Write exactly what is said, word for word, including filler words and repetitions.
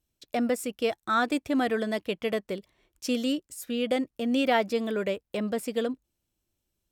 എംബസിക്ക് ആതിഥ്യമരുളുന്ന കെട്ടിടത്തിൽ Chile, Sweden എന്നീ രാജ്യങ്ങളുടെ എംബസികളും